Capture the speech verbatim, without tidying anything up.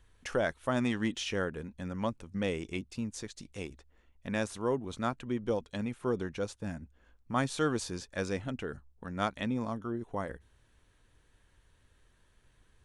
track finally reached Sheridan in the month of May eighteen sixty-eight, and as the road was not to be built any further just then, my services as a hunter were not any longer required.